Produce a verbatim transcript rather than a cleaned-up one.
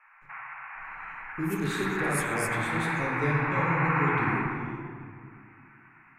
We need to seek God's righteousness and then know what we do.